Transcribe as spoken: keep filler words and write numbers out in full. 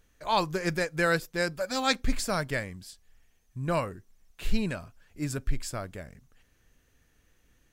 Oh, they're, they're, they're, they're like Pixar games. No, Kena is a Pixar game.